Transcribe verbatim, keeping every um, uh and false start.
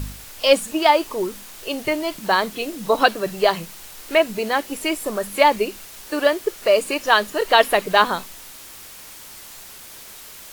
S B I ਕੋਲ internet banking ਬਹੁਤ ਵਧੀਆ ਹੈ। ਮੈਂ ਬਿਨਾਂ ਕਿਸੇ ਸਮੱਸਿਆ ਦੇ ਤੁਰੰਤ ਪੈਸੇ ਟ੍ਰਾਂਸਫਰ ਕਰ ਸਕਦਾ ਹਾਂ।